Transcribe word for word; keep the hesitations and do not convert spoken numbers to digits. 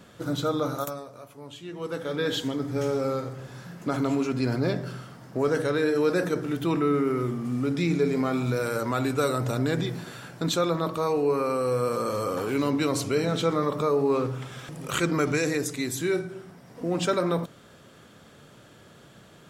ان شاء الله افرانشير وذاك علاش معناتها نحن موجودين هنا وذاك وذاك بلوتو لو ديل اللي مع مع الاداره نتاع النادي. ان شاء الله نلقاو اون امبيونس باهيه، ان شاء الله نلقاو خدمه باهيه سكي سور، وان شاء الله